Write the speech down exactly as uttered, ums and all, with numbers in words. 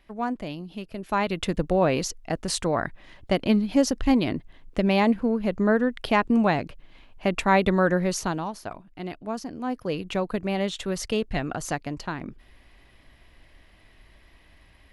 For one thing, he confided to the boys at the store that, in his opinion, the man who had murdered Captain Wegg had tried to murder his son also, and it wasn't likely Joe could manage to escape him a second time.